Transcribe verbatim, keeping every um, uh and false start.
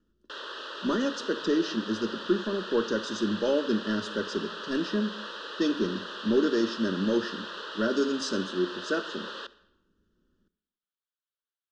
My expectation is that the prefrontal cortex is involved in aspects of attention, thinking, motivation, and emotion, rather than sensory perception.